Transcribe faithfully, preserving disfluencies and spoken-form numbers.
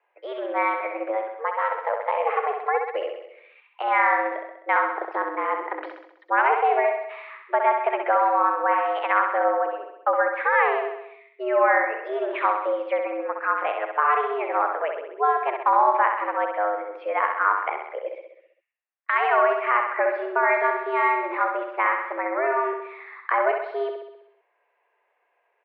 eating them and then be like, oh my god, I'm so excited to have my Smart Sweets. And no, that's not bad. I'm just one of my favorites. But that's going to go a long way. And also, when you, over time, you're eating healthy, so you're going to be more confident in your body, you're going to love the way you look, and all of that kind of like goes into that confidence piece. I always had protein bars on hand and healthy snacks in my room. I would keep